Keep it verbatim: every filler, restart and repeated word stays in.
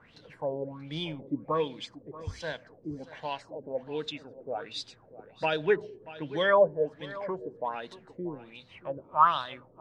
for me to boast except in the cross of our Lord Jesus Christ, by which the world has been crucified to me, and I